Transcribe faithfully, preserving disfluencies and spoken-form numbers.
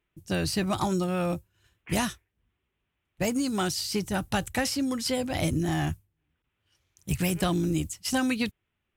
Ze hebben andere, ja, weet niet, maar ze zitten een apart kastje moeten ze hebben. En uh, ik weet het allemaal niet. Dus nou moet je